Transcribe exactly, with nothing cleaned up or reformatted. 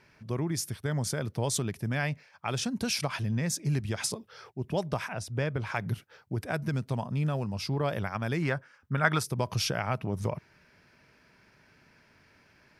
ضروري استخدام وسائل التواصل الاجتماعي علشان تشرح للناس اللي بيحصل وتوضح أسباب الحجر وتقدم الطمأنينة والمشورة العملية من أجل استباق الشائعات والذعر.